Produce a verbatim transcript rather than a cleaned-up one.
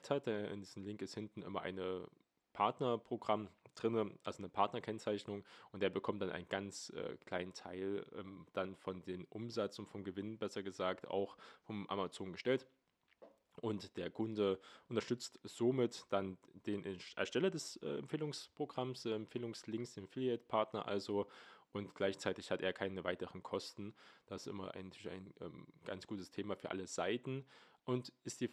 hatte. In diesem Link ist hinten immer eine Partnerprogramm drin, also eine Partnerkennzeichnung, und der bekommt dann einen ganz äh, kleinen Teil ähm, dann von den Umsatz und vom Gewinn, besser gesagt, auch vom Amazon gestellt. Und der Kunde unterstützt somit dann den Ersteller des äh, Empfehlungsprogramms, äh, Empfehlungslinks, den Affiliate-Partner also, und gleichzeitig hat er keine weiteren Kosten. Das ist immer eigentlich ein ähm, ganz gutes Thema für alle Seiten. Und ist die